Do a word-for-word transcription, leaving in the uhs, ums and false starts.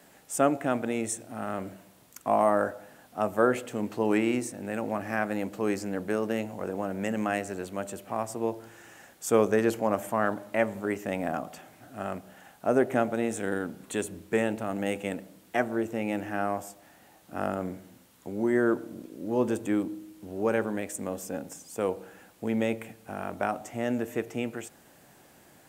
Some companies um, are averse to employees, and they don't want to have any employees in their building, or they want to minimize it as much as possible. So they just want to farm everything out. Um, other companies are just bent on making everything in-house. Um, we're, we'll just do whatever makes the most sense. So we make uh, about ten to fifteen percent.